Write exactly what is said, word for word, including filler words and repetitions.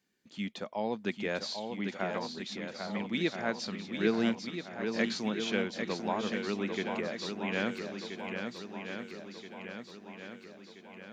Thank you to all of the guests we've had on recently. I mean, we have had some really, really excellent shows with a lot of really good guests. You know, you know, you know, you know, you know.